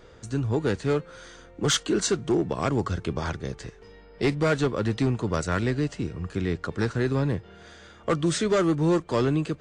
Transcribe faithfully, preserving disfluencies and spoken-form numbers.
दिन हो गए थे और मुश्किल से दो बार वो घर के बाहर गए थे। एक बार जब अदिति उनको बाजार ले गई थी उनके लिए कपड़े खरीदवाने, और दूसरी बार विभोर कॉलोनी के